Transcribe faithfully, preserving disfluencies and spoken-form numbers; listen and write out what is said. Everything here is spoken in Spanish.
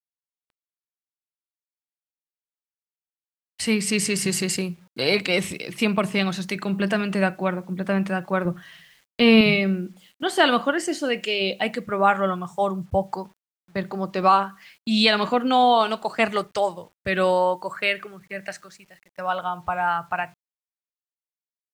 Sí, sí, sí, sí, sí, sí. Eh, que c- cien por ciento, o sea, estoy completamente de acuerdo, completamente de acuerdo. Eh, no sé, a lo mejor es eso de que hay que probarlo a lo mejor un poco, ver cómo te va y a lo mejor no, no cogerlo todo, pero coger como ciertas cositas que te valgan para, para